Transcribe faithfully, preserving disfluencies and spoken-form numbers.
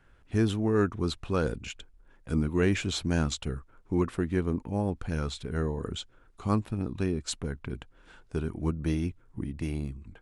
His word was pledged, and the gracious Master, who had forgiven all past errors, confidently expected that it would be redeemed.